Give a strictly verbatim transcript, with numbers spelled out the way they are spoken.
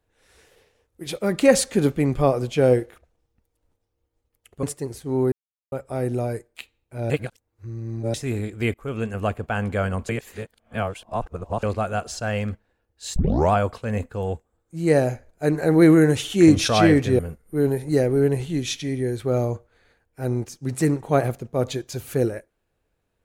which I guess could have been part of the joke. My instincts were always, I, I like... Uh, it's the, the equivalent of like a band going on to it. You know, it's off with the feels like that same sterile, clinical... Yeah, and, and we were in a huge studio. We were in a, yeah, we were in a huge studio as well, and we didn't quite have the budget to fill it.